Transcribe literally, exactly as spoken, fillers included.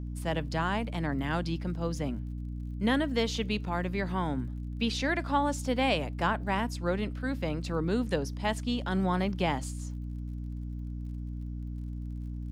that have died and are now decomposing. None of this should be part of your home. Be sure to call us today at Got Rats Rodent Proofing to remove those pesky, unwanted guests.